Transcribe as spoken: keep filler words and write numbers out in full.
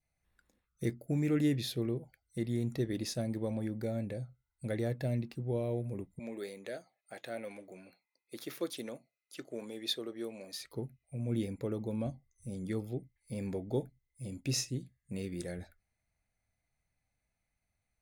Ekkuumiro ly'ebisolo ery'Entebbe lisangibwa mu Uganda nga lyatandikibwawo mu lukumi lwenda ataano mu gumu. Ekifo kino kikuuma ebisolo by'omu nsiko omuli empologoma, enjovu, embogo, empisi n'ebirala.